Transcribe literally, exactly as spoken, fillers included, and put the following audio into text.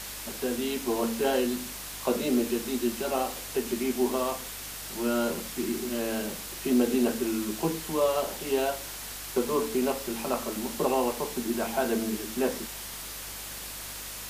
أساليب ووسائل قديمة جديدة جرى تجريبها وفي في مدينة القدس، وهي تدور في نفس الحلقة المفرغة وتصل إلى حالة من الإفلاس.